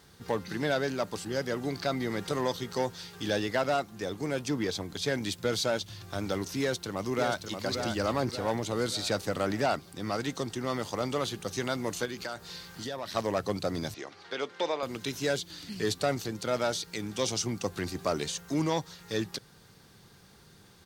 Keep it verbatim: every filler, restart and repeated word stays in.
Por primera vez la posibilidad de algún cambio meteorológico y la llegada de algunas lluvias, aunque sean dispersas, a Andalucía, Extremadura, Extremadura y Castilla-La Mancha. Vamos a ver si se hace realidad. En Madrid continúa mejorando la situación atmosférica y ha bajado la contaminación. Pero todas las noticias están centradas en dos asuntos principales. Uno, el